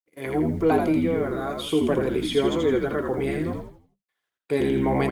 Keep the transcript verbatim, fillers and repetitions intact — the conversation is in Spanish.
Es un platillo de verdad súper delicioso que yo te recomiendo. Que el momento